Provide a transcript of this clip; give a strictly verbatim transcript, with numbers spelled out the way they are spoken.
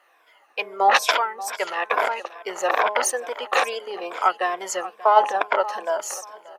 In most ferns, gametophyte is a photosynthetic free-living organism called a protellus.